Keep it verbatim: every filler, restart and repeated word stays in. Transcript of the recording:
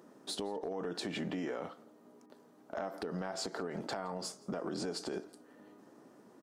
restore order to Judea after massacring towns that resisted.